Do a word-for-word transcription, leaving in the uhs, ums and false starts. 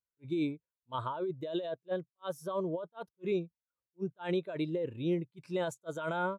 भुरगीं महाविद्यालयांतल्यान पास जावन वतात खरीं, पूण तांणी काडिल्लें रीण कितलें आसता जाणा?